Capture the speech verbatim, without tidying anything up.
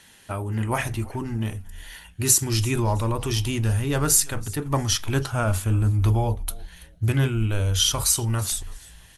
او ان الواحد يكون جسمه جديد وعضلاته جديدة. هي بس كانت بتبقى مشكلتها في الانضباط بين ال- الشخص ونفسه.